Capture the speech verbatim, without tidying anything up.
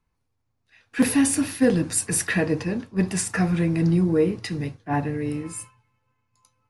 Professor Phillips is credited with discovering a new way to make batteries.